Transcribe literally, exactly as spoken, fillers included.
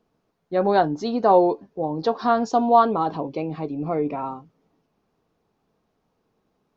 有無人知道黃竹坑深灣碼頭徑係點去㗎